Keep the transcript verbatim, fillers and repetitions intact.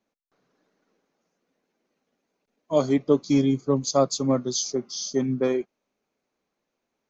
A Hitokiri from Satsuma District, Shinbei.